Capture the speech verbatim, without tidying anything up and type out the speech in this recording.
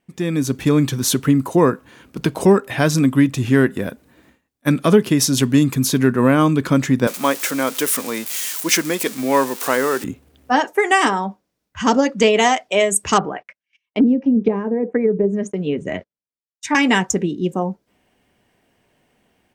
LinkedIn is appealing to the Supreme Court, but the court hasn't agreed to hear it yet. And other cases are being considered around the country that might turn out differently, which would make it more of a priority. But for now, public data is public, and you can gather it for your business and use it. Try not to be evil.